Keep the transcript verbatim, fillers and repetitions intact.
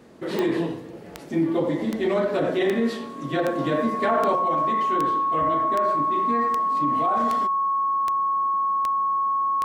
Στην τοπική κοινότητα Κέλλης, για, γιατί κάτω από αντίξωες πραγματικά συνθήκες συμβάλλει